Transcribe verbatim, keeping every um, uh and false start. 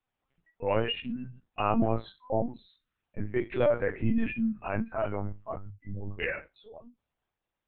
Roichen, Amos Holmes, Entwickler der klinischen Einteilung von Immunreaktionen.